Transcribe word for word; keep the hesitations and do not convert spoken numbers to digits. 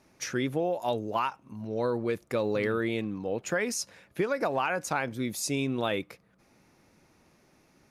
Treevil a lot more with Galarian Moltres. I feel like a lot of times we've seen like